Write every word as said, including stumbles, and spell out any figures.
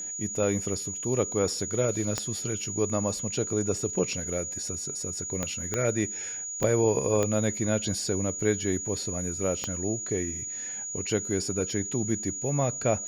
i ta infrastruktura koja se gradi, na svu sreću godinama smo čekali da se počne graditi, sad se, sad se konačno i gradi, pa evo na neki način se unapređuje i poslovanje zračne luke i očekuje se da će i tu biti pomaka.